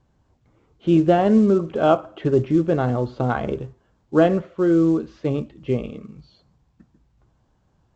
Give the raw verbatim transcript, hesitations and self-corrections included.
He then moved up to the juvenile side, Renfrew Saint James.